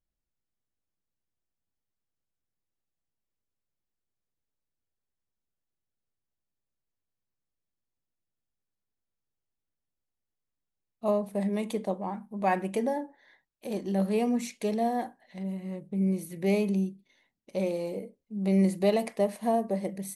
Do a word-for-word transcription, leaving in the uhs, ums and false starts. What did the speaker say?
اه فهماكي طبعا. وبعد كده آه، لو هي مشكلة آه، بالنسبة لي، آه، بالنسبة لك تافهة، به- بس